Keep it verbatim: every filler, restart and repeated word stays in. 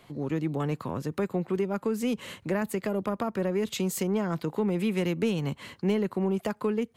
augurio di buone cose. Poi concludeva così: grazie caro papà per averci insegnato come vivere bene nelle comunità collettive